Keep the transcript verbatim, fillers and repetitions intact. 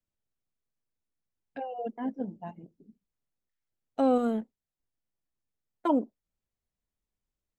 เออน่าสนใจเออต้อง